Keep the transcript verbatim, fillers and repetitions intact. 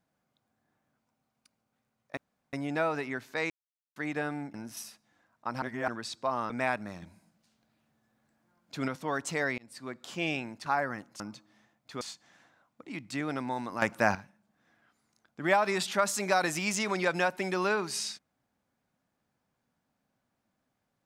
And you know that your faith, freedom, on how you're going to respond to a madman, to an authoritarian, to a king, tyrant, to a... What do you do in a moment like that? The reality is trusting God is easy when you have nothing to lose.